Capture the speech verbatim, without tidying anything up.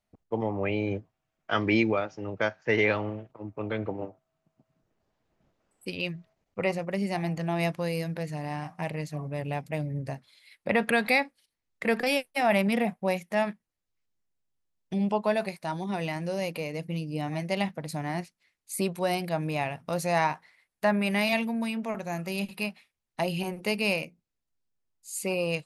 como muy ambiguas, nunca se llega a un, a un punto en común. Sí, por eso precisamente no había podido empezar a, a resolver la pregunta. Pero creo que, creo que llevaré mi respuesta un poco a lo que estamos hablando de que definitivamente las personas sí pueden cambiar. O sea, también hay algo muy importante y es que hay gente que se